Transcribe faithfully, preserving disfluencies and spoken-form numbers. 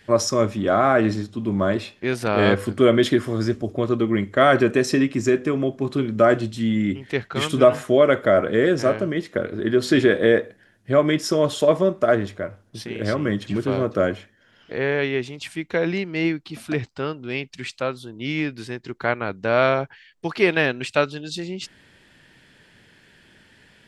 relação a viagens e tudo mais. É, Exato. futuramente que ele for fazer por conta do Green Card, até se ele quiser ter uma oportunidade de, de Intercâmbio, estudar né? fora, cara. É É, exatamente, cara. Ele, ou seja, é, realmente são só vantagens, cara. sim, sim, Realmente, de muitas fato. vantagens. É, e a gente fica ali meio que flertando entre os Estados Unidos, entre o Canadá, porque, né, nos Estados Unidos a gente